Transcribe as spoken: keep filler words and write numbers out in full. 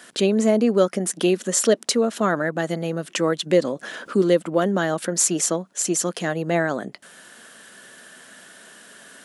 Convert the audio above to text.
James Andy Wilkins gave the slip to a farmer by the name of George Biddle, who lived one mile from Cecil, Cecil County, Maryland.